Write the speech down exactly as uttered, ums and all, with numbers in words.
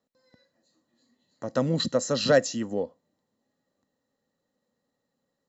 потому что сажать его